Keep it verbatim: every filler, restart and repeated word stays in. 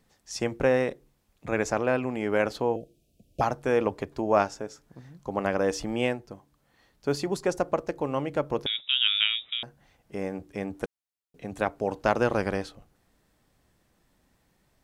siempre regresarle al universo parte de lo que tú haces, uh-huh. como en agradecimiento. Entonces sí busqué esta parte económica, pero en, entre, entre aportar de regreso.